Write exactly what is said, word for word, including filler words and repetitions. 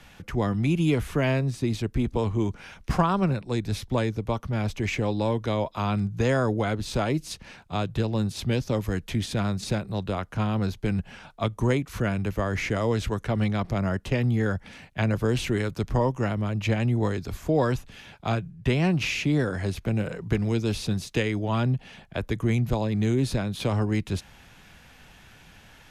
To our media friends, these are people who prominently display the Buckmaster Show logo on their websites. Uh, Dylan Smith over at Tucson Sentinel dot com has been a great friend of our show as we're coming up on our ten-year anniversary of the program on January the fourth. Uh, Dan Shear has been, uh, been with us since day one at the Green Valley News and Sahuaritas